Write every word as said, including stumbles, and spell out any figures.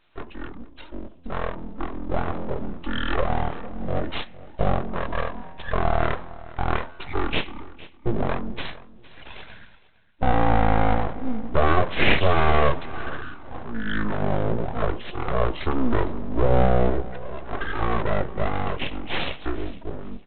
From the road, how that was is still going